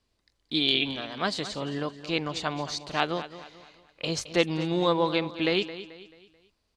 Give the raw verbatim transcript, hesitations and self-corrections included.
Y nada más, eso es lo que nos ha mostrado este nuevo gameplay